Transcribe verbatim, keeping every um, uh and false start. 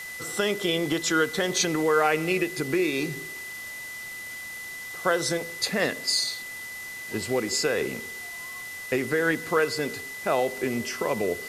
thinking, get your attention to where I need it to be. Present tense is what he's saying. A very present help in trouble.